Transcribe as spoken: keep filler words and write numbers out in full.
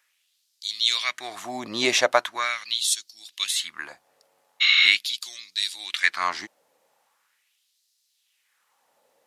Il n'y aura pour vous ni échappatoire ni secours possible. Et quiconque des vôtres est injuste,